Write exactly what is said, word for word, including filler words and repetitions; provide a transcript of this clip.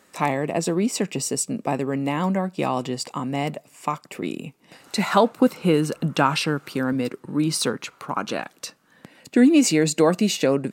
hired as a research assistant by the renowned archaeologist Ahmed Fakhri to help with his Dashur Pyramid research project. During these years, Dorothy showed